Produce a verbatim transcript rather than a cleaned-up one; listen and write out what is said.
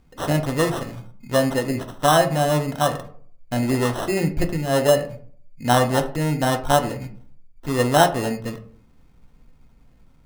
The Central Ocean runs at least five miles an hour, and we were soon pitching our way, now drifting, now paddling, through a labyrinth of